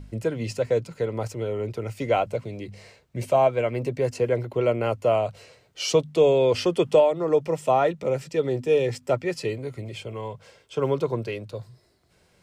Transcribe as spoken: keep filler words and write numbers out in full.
intervista, che ha detto che il Mastermind è veramente una figata, quindi mi fa veramente piacere. Anche quella nata sotto sottotono, low profile, però effettivamente sta piacendo e quindi sono, sono molto contento.